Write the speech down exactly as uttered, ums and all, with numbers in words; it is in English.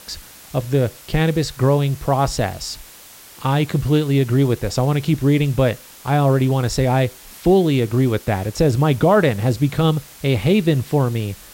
of the cannabis growing process. I completely agree with this. I want to keep reading, but I already want to say I fully agree with that. It says, my garden has become a haven for me.